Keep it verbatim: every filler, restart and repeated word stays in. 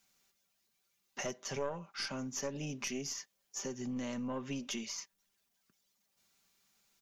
Petro ŝanceliĝis, sed ne moviĝis.